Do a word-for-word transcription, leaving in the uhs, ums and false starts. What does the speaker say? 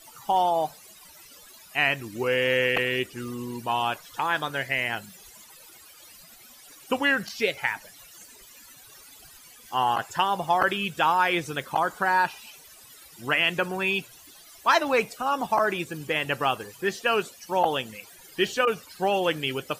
call and way too much time on their hands. The weird shit happens. Uh, Tom Hardy dies in a car crash randomly. By the way, Tom Hardy's in Band of Brothers. This show's trolling me. This show's trolling me with the